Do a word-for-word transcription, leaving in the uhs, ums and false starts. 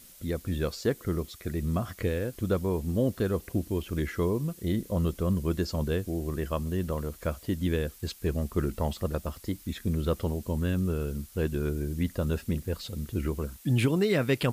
il y a plusieurs siècles, lorsque les Marquais, tout d'abord, montaient leurs troupeaux sur les chaumes et, en automne, redescendaient pour les ramener dans leur quartier d'hiver. Espérons que le temps sera de la partie, puisque nous attendons quand même euh, près de huit à neuf mille personnes ce jour-là. Une journée avec un